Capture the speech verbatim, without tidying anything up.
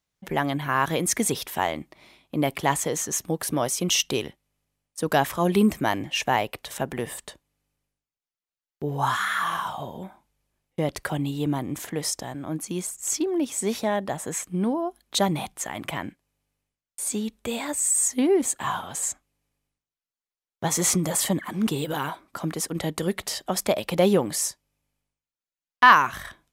langen Haare ins Gesicht fallen. In der Klasse ist es mucksmäuschenstill. Sogar Frau Lindmann schweigt verblüfft. »Wow«, hört Conny jemanden flüstern und sie ist ziemlich sicher, dass es nur Jeanette sein kann. »Sieht der süß aus.« »Was ist denn das für ein Angeber?«, kommt es unterdrückt aus der Ecke der Jungs. »Ach«,